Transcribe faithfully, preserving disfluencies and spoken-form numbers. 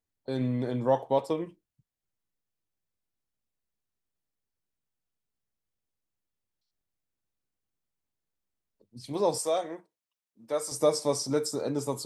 In, in Rock Bottom. Ich muss auch sagen, das ist das, was letzten Endes dazu